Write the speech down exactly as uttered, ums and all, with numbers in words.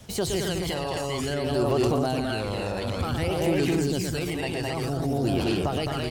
Sur ce sommet, c'est l'heure de votre mag. Il paraît que le douze neuf mai, les magasins vont rouvrir. Il paraît que